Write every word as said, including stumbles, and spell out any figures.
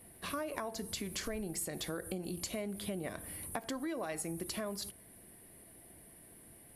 High Altitude Training Center in Iten, Kenya, after realizing the town's